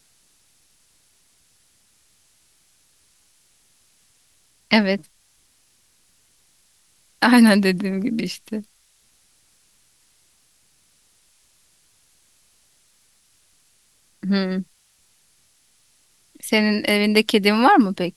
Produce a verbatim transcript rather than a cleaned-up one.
Evet. Aynen dediğim gibi işte. Hmm. Senin evinde kedin var mı